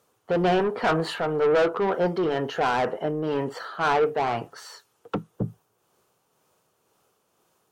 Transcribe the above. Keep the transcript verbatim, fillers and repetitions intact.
The name comes from the local Indian tribe and means "high banks".